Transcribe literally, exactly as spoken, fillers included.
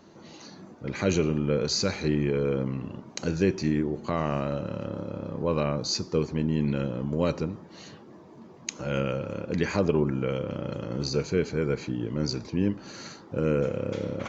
الحجر الصحي الذاتي وقع وضع ستة وثمانين مواطن اللي حضروا الزفاف هذا في منزل تميم.